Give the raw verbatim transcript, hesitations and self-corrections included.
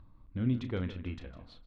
No need to go into details.